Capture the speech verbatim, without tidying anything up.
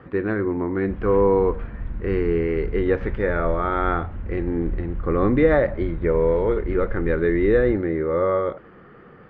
En algún momento eh, ella se quedaba en, en Colombia y yo iba a cambiar de vida y me iba